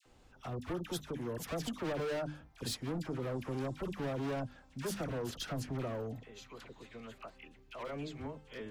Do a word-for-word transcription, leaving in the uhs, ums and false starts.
al puerto exterior. Francisco Barea, presidente de la Autoridad Portuaria de Ferrol, San Cibrao. Eh, su ejecución no es fácil. Ahora mismo, el